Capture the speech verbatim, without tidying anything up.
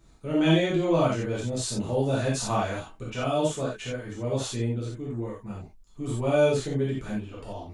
There are many who do larger business and hold their heads higher, but Giles Fletcher is well esteemed as a good workman, whose wares can be depended upon.